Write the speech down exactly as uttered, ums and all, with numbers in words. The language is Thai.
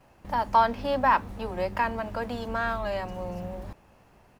แต่ตอนที่แบบอยู่ด้วยกันมันก็ดีมากเลยอะมึง